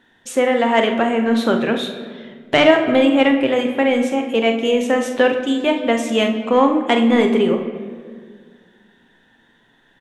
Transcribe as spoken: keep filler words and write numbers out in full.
Eran las arepas de nosotros, pero me dijeron que la diferencia era que esas tortillas las hacían con harina de trigo.